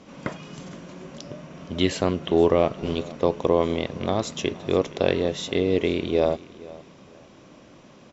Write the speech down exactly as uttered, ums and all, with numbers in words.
десантура, никто кроме нас, четвертая серия.